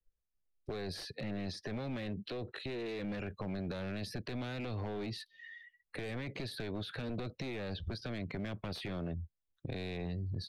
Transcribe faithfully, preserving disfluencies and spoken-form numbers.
Pues en este momento que me recomendaron este tema de los hobbies, créeme que estoy buscando actividades pues también que me apasionen. Eh,